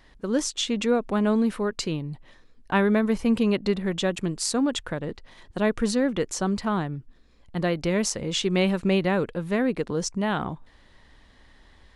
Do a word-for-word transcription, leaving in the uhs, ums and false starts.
The list she drew up when only fourteen. I remember thinking it did her judgment so much credit that I preserved it some time, and I dare say she may have made out a very good list now.